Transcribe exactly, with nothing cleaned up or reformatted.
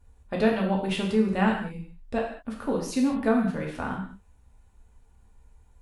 I don't know what we shall do without you, but of course you're not going very far.